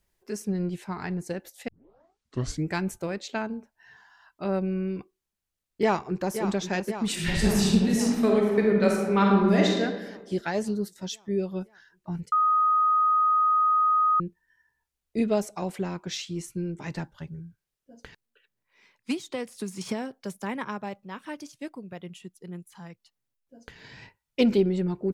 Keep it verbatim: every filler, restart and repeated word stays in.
Das nennen die Vereine Selbstversorgung Das in ganz Deutschland. Ähm, ja, und das Ja, und das unterscheidet ja, mich und vielleicht, das dass ich ein bisschen verrückt bin und das machen möchte, die Reiselust verspüre und übers Auflageschießen weiterbringen. Wie stellst du sicher, dass deine Arbeit nachhaltig Wirkung bei den SchützInnen zeigt? Indem ich immer gut